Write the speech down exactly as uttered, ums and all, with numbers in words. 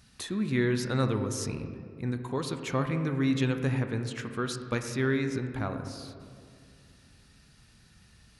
Two years another was seen, in the course of charting the region of the heavens traversed by Ceres and Pallas.